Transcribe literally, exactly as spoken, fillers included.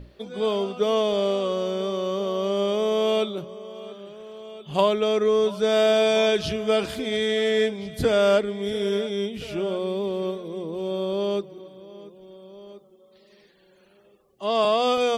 گودال حالا روزش وخیم تر می شد. آه